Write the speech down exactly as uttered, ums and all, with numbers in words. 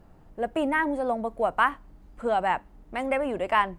แล้วปีหน้ามึงจะลงประกวดปะเผื่อแบบแม่งได้ไปอยู่ด้วยกัน